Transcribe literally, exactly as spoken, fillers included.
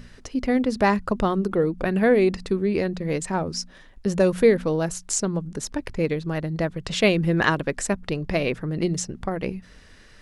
He turned his back upon the group and hurried to re-enter his house, as though fearful lest some of the spectators might endeavour to shame him out of accepting pay from an innocent party.